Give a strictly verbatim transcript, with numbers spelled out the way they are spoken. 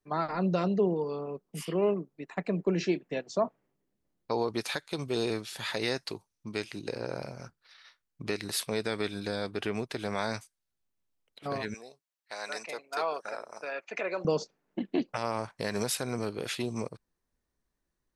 مع عنده عنده كنترول بيتحكم بكل شيء بالتالي، صح؟ هو بيتحكم ب... في حياته بال بال اسمه ايه ده بال... بالريموت اللي معاه. اه. فاهمني؟ يعني انت لكن اه كانت بتبقى فكره جامده اصلا. اه يعني مثلا لما بيبقى فيه